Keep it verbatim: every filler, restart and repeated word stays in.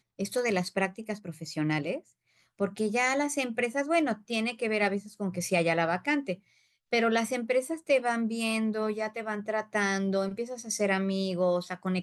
esto de las prácticas profesionales, porque ya las empresas, bueno, tiene que ver a veces con que sí haya la vacante, pero las empresas te van viendo, ya te van tratando, empiezas a hacer amigos, a conectar